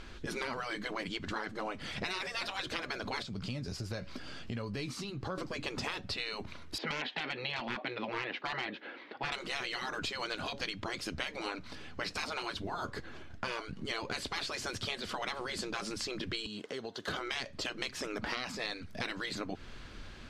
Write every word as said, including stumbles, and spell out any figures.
is not really a good way to keep a drive going. And I think that's always kind of been the question with Kansas, is that, you know, they seem perfectly content to smash Devin Neal up into the line of scrimmage, let him get a yard or two, and then hope that he breaks a big one, which doesn't always work. Um, you know, especially since Kansas, for whatever reason, doesn't seem to be able to commit to mixing the pass in at a reasonable